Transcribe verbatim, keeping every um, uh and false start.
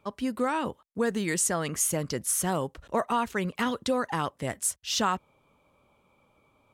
help you grow. Whether you're selling scented soap or offering outdoor outfits, shop